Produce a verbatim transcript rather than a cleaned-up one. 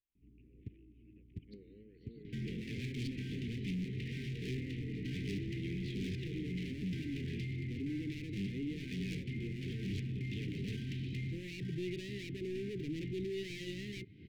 देख रहे हैं यहाँ पे लोगों के भ्रमण के लिए आए हैं।